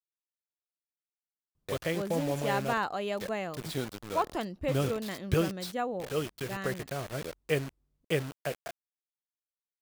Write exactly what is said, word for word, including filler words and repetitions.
Wazintiaba Oyabel. Cotton, Petro, and Billions. Billions. Different break it down, right? And and I,